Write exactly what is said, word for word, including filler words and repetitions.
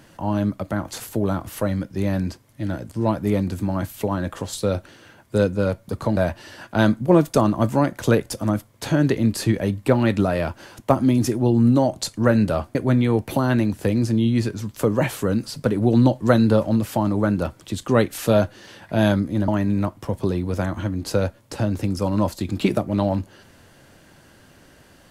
I'm about to fall out of frame at the end, you know, right at the end of my flying across the the the, the con there. Um, what I've done, I've right clicked and I've turned it into a guide layer. That means it will not render when you're planning things and you use it for reference, but it will not render on the final render, which is great for um, you know, lining up properly without having to turn things on and off. So you can keep that one on.